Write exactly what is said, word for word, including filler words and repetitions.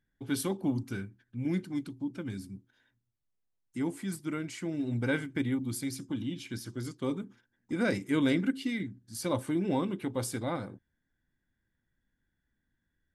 Uma pessoa culta, muito, muito culta mesmo. Eu fiz durante um, um breve período ciência política, essa coisa toda. E daí, eu lembro que, sei lá, foi um ano que eu passei lá.